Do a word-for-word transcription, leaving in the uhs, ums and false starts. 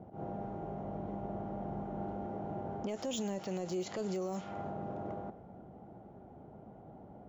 Я тоже на это надеюсь. Как дела?